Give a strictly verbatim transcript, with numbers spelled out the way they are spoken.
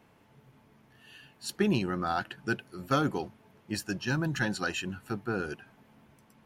Spinney remarked that "Vogel" is the German translation for bird.